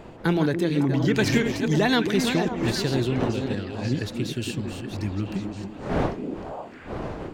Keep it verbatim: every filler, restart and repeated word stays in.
un mandataire immobilier parce qu'il a l'impression... Mais ces réseaux mandataires, est-ce qu'ils se sont développés ?